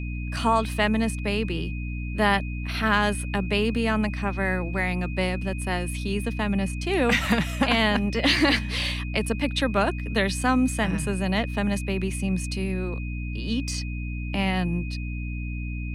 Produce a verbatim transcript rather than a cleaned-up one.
called Feminist Baby that has a baby on the cover wearing a bib that says he's a feminist too. And it's a picture book. There's some sentences in it. Feminist Baby seems to eat and